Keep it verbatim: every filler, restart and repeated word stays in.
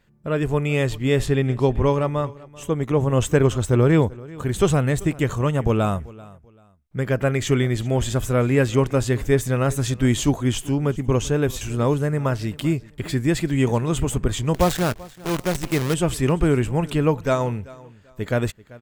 Ραδιοφωνία ες μπι ες ελληνικό πρόγραμμα, στο μικρόφωνο Στέργος Καστελορίου. Χριστός Ανέστη και χρόνια πολλά. Με κατάνοιξη ο ελληνισμός της Αυστραλίας γιόρτασε εχθές την Ανάσταση του Ιησού Χριστού, με την προσέλευση στους ναούς να είναι μαζική εξαιτίας και του γεγονότος πως το περσινό Πάσχα εορτάστηκε εν μέσω αυστηρών περιορισμών και lockdown. Δεκάδες